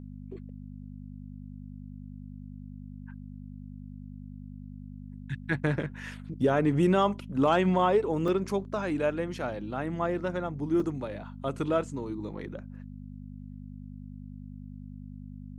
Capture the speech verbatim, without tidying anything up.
Yani Winamp, LimeWire onların çok daha ilerlemiş hali. LimeWire'da falan buluyordum bayağı. Hatırlarsın o uygulamayı da.